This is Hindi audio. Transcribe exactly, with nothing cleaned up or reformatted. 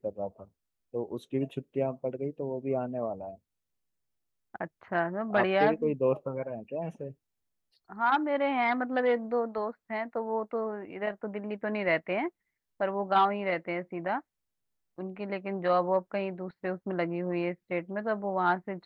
कर रहा था, तो उसकी भी छुट्टियां पड़ गई तो वो भी आने वाला है। अच्छा, तो बढ़िया आपके है भी फिर कोई तो। दोस्त वगैरह हैं क्या ऐसे? हाँ, मेरे हैं, मतलब एक दो दोस्त हैं, तो वो तो इधर तो दिल्ली तो नहीं रहते हैं, पर वो गांव ही रहते हैं सीधा। उनकी लेकिन जॉब वॉब कहीं दूसरे उसमें लगी हुई है स्टेट में, तो अब वो वहां से